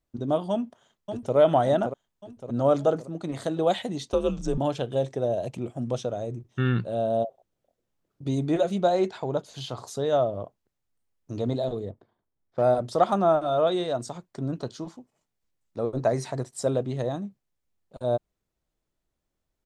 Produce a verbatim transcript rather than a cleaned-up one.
دماغهم بطريقه معينه، ان هو لدرجه ممكن يخلي واحد يشتغل زي ما هو شغال كده اكل لحوم بشر عادي. امم آه بي- بيبقى فيه بقى ايه تحولات في الشخصيه جميل قوي يعني. فبصراحه انا رايي انصحك ان انت تشوفه لو انت عايز حاجه تتسلى بيها يعني.